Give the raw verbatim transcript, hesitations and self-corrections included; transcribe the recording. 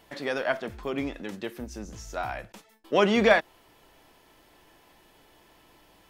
together after putting their differences aside. What do you guys